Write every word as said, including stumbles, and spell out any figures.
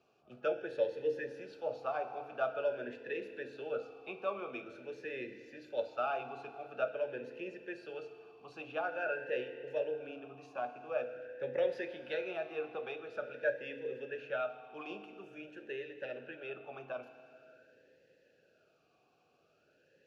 Então, pessoal, se você se esforçar e convidar pelo menos três pessoas, então, meu amigo, se você se esforçar e você convidar pelo menos quinze pessoas, você já garante aí o valor mínimo de saque do app. Então, para você que quer ganhar dinheiro também com esse aplicativo, eu vou deixar o link do vídeo dele, tá no primeiro comentário.